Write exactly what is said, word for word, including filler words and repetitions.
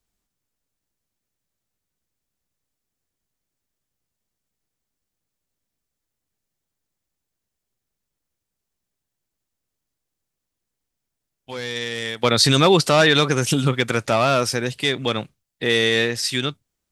Pues, bueno, si no me gustaba, yo lo que, lo que trataba de hacer es que, bueno, eh, si uno